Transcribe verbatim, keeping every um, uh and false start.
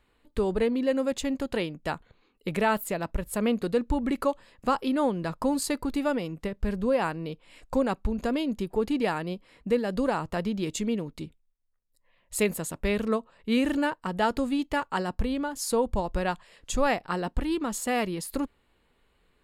ottobre millenovecentotrenta e grazie all'apprezzamento del pubblico va in onda consecutivamente per due anni, con appuntamenti quotidiani della durata di dieci minuti. Senza saperlo, Irna ha dato vita alla prima soap opera, cioè alla prima serie strutturata